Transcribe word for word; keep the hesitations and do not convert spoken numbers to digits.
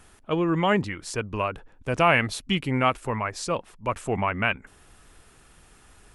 I will remind you, said Blood, that I am speaking not for myself, but for my men.